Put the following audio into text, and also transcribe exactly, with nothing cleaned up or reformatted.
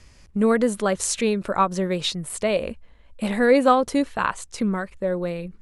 Nor does life's stream for observation stay. It hurries all too fast to mark their way.